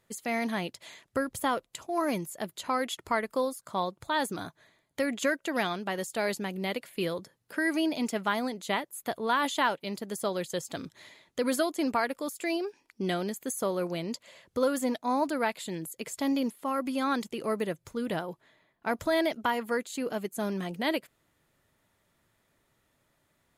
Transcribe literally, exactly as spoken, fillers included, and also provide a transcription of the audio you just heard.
Fahrenheit burps out torrents of charged particles called plasma. They're jerked around by the star's magnetic field, curving into violent jets that lash out into the solar system. The resulting particle stream, known as the solar wind, blows in all directions, extending far beyond the orbit of Pluto. Our planet, by virtue of its own magnetic